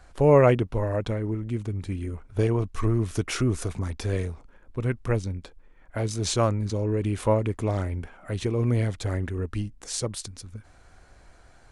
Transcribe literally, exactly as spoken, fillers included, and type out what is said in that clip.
Before I depart, I will give them to you. They will prove the truth of my tale. But at present, as the sun is already far declined, I shall only have time to repeat the substance of it.